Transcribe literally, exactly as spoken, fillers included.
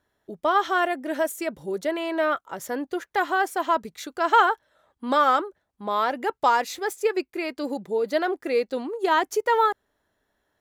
उपाहारगृहस्य भोजनेन असन्तुष्टः सः भिक्षुकः मां मार्गपार्श्वस्य विक्रेतुः भोजनं क्रेतुं याचितवान्।